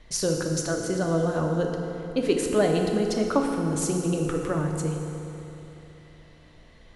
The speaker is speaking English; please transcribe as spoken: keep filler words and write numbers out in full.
Circumstances, I'll allow, that, if explained, may take off from the seeming impropriety.